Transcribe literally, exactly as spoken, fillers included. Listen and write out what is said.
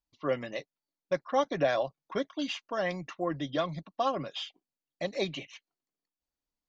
for a minute, the crocodile quickly sprang toward the young hippopotamus and ate it.